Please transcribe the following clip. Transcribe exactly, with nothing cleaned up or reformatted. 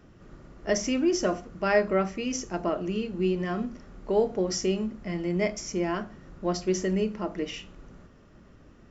a series of biographies about Lee Wee Nam Goh Poh Seng and Lynnette Seah was recently published